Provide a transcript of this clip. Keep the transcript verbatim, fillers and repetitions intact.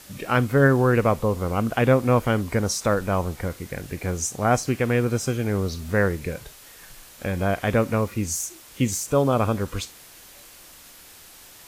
I'm very worried about both of them. I'm, I don't know if I'm going to start Dalvin Cook again, because last week I made the decision and it was very good. And I, I don't know if he's he's still not one hundred percent.